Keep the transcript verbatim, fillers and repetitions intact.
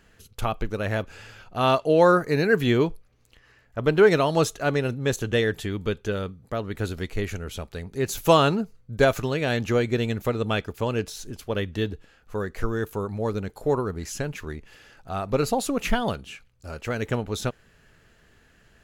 topic that I have, uh, or an interview. I've been doing it almost, I mean, I missed a day or two, but uh, probably because of vacation or something. It's fun, definitely. I enjoy getting in front of the microphone. It's it's what I did for a career for more than a quarter of a century. Uh, but it's also a challenge, uh, trying to come up with something.